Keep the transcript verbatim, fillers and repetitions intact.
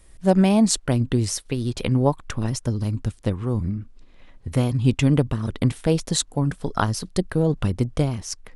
The man sprang to his feet and walked twice the length of the room. Then he turned about and faced the scornful eyes of the girl by the desk.